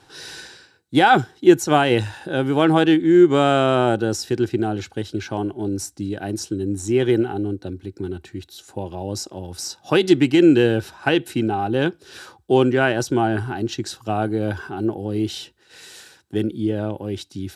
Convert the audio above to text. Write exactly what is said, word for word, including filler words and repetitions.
Ja, ihr zwei, wir wollen heute über das Viertelfinale sprechen, schauen uns die einzelnen Serien an und dann blicken wir natürlich voraus aufs heute beginnende Halbfinale. Und ja, erstmal Einstiegsfrage an euch. Wenn ihr euch die